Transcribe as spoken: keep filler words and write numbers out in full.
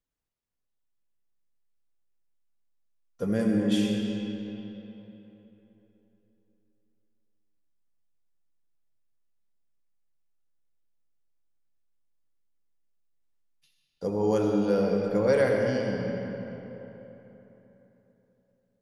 تمام ماشي. طب هو ال- الكوارع دي